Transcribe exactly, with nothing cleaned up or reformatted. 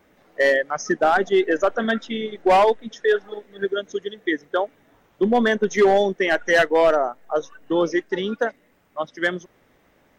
é, na cidade, exatamente igual ao que a gente fez no, no Rio Grande do Sul de limpeza. Então, do momento de ontem até agora, às doze e trinta, nós tivemos